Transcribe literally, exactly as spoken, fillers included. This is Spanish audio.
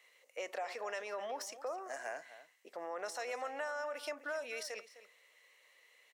eh, trabajé con un amigo músico. Ajá. Y como no sabíamos nada, por ejemplo, yo hice el